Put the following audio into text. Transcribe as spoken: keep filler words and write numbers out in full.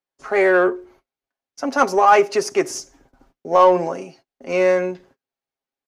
prayer, sometimes life just gets lonely, and